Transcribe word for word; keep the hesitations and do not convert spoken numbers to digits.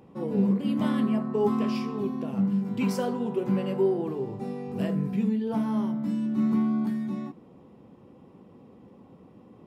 Oh, rimani a bocca asciutta, ti saluto e me ne volo, ben più in là.